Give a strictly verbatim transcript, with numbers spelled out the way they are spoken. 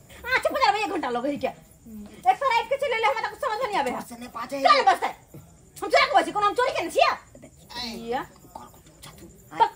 हां चुप जा एक घंटा लगे क्या एक साल रात के चले ले हमरा कुछ समझ नहीं आवे है ने पाँच चल बस हम चला को छी कोन हम चोरी के छिया या